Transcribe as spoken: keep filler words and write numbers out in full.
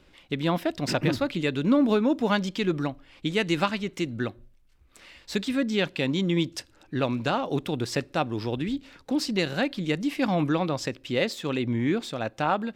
Eh bien, en fait, on s'aperçoit qu'il y a de nombreux mots pour indiquer le blanc. Il y a des variétés de blanc. Ce qui veut dire qu'un Inuit lambda, autour de cette table aujourd'hui, considérerait qu'il y a différents blancs dans cette pièce, sur les murs, sur la table,